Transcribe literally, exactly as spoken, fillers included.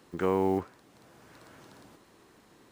Go.